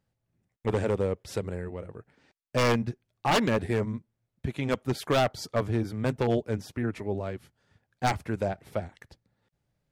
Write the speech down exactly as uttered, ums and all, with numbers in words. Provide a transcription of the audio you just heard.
or the head of the seminary or whatever. And I met him picking up the scraps of his mental and spiritual life after that fact.